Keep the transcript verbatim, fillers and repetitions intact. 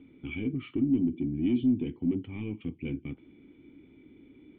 Eine halbe Stunde mit dem Lesen der Kommentare verplempert.